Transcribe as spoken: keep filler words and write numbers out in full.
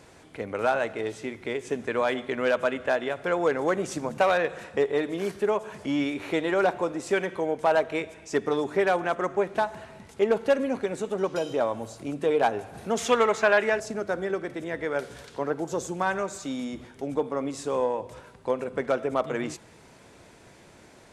que en verdad hay que decir que se enteró ahí que no era paritaria, pero bueno, buenísimo, estaba el, el ministro y generó las condiciones como para que se produjera una propuesta en los términos que nosotros lo planteábamos, integral. No solo lo salarial, sino también lo que tenía que ver con recursos humanos y un compromiso con respecto al tema previsto.